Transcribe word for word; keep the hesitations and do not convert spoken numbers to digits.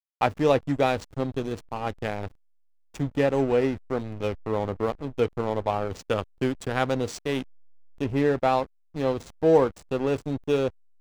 I feel like you guys come to this podcast to get away from the corona the coronavirus stuff, to to have an escape, to hear about, you know, sports, to listen to